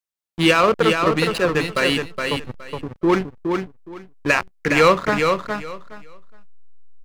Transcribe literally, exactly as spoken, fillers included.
y a otras, y a provincias, otras provincias del país, del país como Tul, Tul, Tul, La Rioja, Rioja